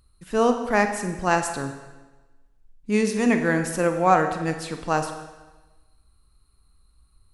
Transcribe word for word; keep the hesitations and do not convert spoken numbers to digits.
To fill up cracks in plaster, use vinegar instead of water to mix your plaster.